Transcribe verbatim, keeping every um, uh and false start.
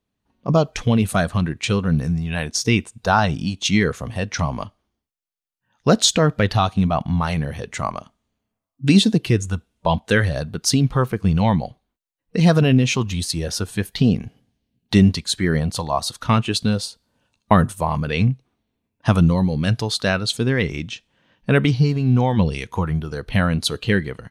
About twenty-five hundred children in the United States die each year from head trauma. Let's start by talking about minor head trauma. These are the kids that bump their head but seem perfectly normal. They have an initial G C S of fifteen, didn't experience a loss of consciousness, aren't vomiting, have a normal mental status for their age, and are behaving normally according to their parents or caregiver.